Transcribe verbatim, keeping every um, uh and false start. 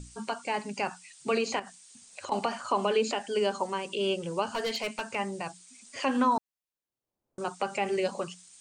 ประกันกับบริษัทของของบริษัทเรือของมายเองหรือว่าเขาจะใช้ประกันแบบข้างนอกสำหรับประกันเรือขน